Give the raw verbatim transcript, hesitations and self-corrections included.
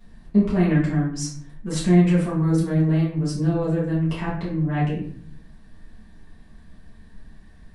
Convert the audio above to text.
In plainer terms, the stranger from Rosemary Lane was no other than Captain Wragge.